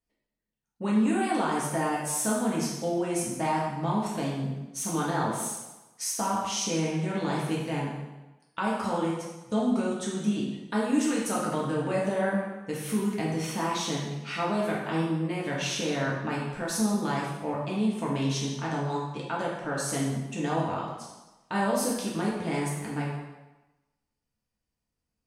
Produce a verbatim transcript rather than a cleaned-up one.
When you realize that someone is always bad-mouthing someone else, stop sharing your life with them. I call it, don't go too deep. I usually talk about the weather, the food, and the fashion. However, I never share my personal life or any information I don't want the other person to know about. I also keep my plans and my